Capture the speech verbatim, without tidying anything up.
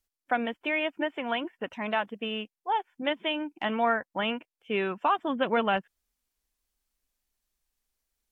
From mysterious missing links that turned out to be less missing and more linked to fossils that were less